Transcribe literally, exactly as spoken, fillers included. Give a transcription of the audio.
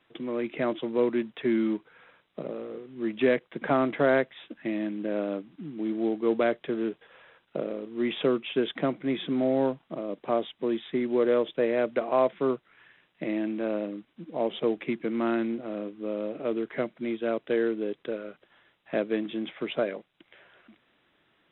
ultimately, council voted to uh, reject the contracts, and uh, we will go back to the uh, research this company some more, uh, possibly see what else they have to offer, and uh, also keep in mind of uh, other companies out there that uh, have engines for sale.